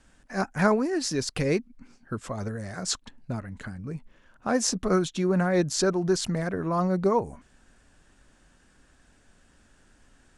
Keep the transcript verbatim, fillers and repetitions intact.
Uh, how is this, Kate? Her father asked, not unkindly. I supposed you and I had settled this matter long ago.